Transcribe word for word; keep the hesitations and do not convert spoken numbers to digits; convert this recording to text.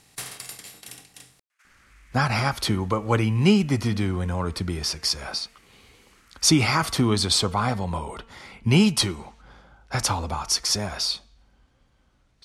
Not have to, but what he needed to do in order to be a success. See, have to is a survival mode. Need to, that's all about success.